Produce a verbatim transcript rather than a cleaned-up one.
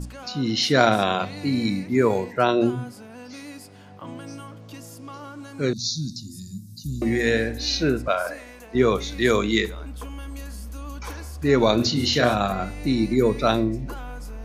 记下第六章。二十四节，旧约四百六十六页，列王记下第六章。